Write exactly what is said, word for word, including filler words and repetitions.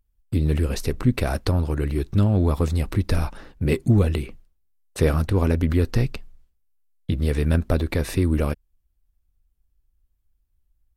Il ne lui restait plus qu'à attendre le lieutenant ou à revenir plus tard. Mais où aller? Faire un tour à la bibliothèque? Il n'y avait même pas de café où il aurait